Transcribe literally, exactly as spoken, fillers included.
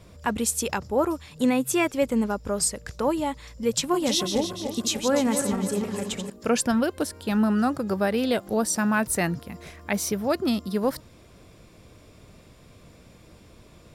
обрести опору и найти ответы на вопросы «Кто я?», «Для чего я живу?» и «Чего я на самом деле хочу?». В прошлом выпуске мы много говорили о самооценке, а сегодня его